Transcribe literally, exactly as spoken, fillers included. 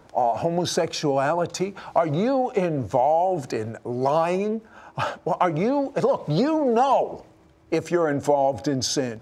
uh, homosexuality? Are you involved in lying? Are you, look, you know if you're involved in sin.